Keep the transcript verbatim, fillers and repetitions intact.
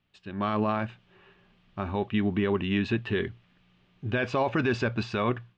in my life. I hope you will be able to use it too. That's all for this episode.